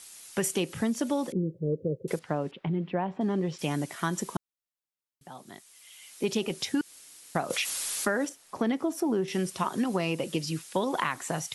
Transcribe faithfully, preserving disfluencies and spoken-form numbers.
but stay principled in your characteristic approach and address and understand the consequences of development. They take a two approach. First, clinical solutions taught in a way that gives you full access to